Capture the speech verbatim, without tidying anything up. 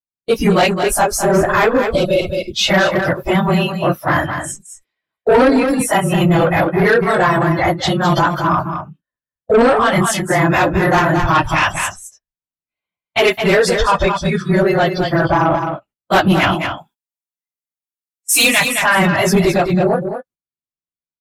If you like this episode, I would love it if you share it with your family or friends. Or you can send me a note at weird rhode island at gmail dot com or on Instagram at Weird Island Podcast. And if there's a topic you'd really like to hear about, let me know. See you next time as we dig up more